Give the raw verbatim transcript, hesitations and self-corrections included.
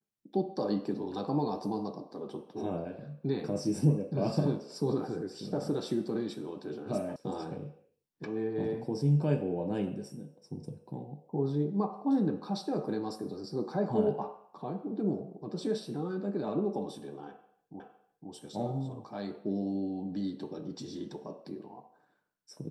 取ったらいいけど仲間が集まんなかったらちょっとはいね、悲しいですもんね、やっぱ。そうなんです。ひたすらシュート練習で終わってるじゃないですか。はい、確かに。えー、個人開放はないんですね、その体育館は。個人、まあ個人でも貸してはくれますけど、すごい開放、はい、あ、開放でも私が知らないだけであるのかもしれない。もしかしたらその開放 B とか日時とかっていうのは。そう